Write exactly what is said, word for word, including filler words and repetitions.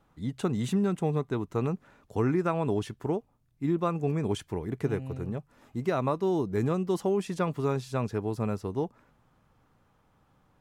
이천이십 년 총선 때부터는 권리당원 오십 퍼센트, 일반 국민 오십 퍼센트 이렇게 됐거든요. 음. 이게 아마도 내년도 서울시장, 부산시장 재보선에서도